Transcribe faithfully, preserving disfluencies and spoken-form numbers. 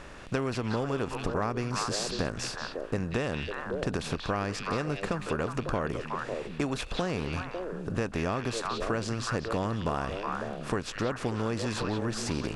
There was a moment of throbbing suspense, and then, to the surprise and the comfort of the party, it was plain that the august presence had gone by, for its dreadful noises were receding.